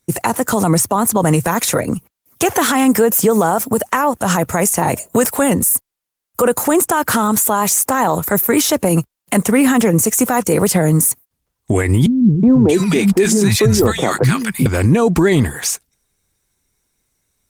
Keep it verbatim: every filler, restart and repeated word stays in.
with ethical and responsible manufacturing. Get the high-end goods you'll love without the high price tag with Quince. Go to quince.com slash style for free shipping and three sixty-five day returns. When you, you make, you make decisions for your company, company, the no-brainers.